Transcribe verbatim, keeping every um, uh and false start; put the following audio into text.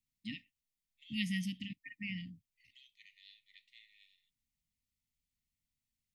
¿ya? No, esa es otra enfermedad.